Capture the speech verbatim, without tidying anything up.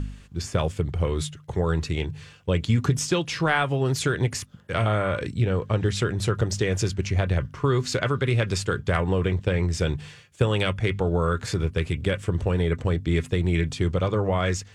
the self-imposed quarantine. Like you could still travel in certain, uh, you know, under certain circumstances, but you had to have proof. So everybody had to start downloading things and filling out paperwork so that they could get from point A to point B if they needed to. But otherwise,